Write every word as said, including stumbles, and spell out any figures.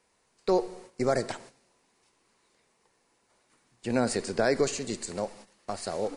と言われた。受難節第五手術の朝を